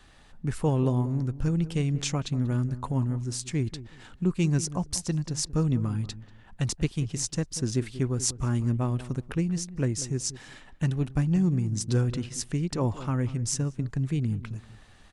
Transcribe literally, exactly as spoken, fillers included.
Before long, the pony came trotting around the corner of the street, looking as obstinate as pony might, and picking his steps as if he were spying about for the cleanest places, and would by no means dirty his feet or hurry himself inconveniently.